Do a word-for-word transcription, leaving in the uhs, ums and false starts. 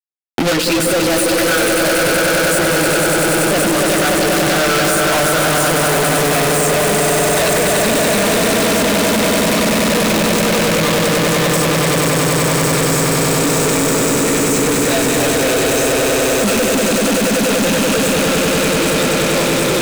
where she said yes to her.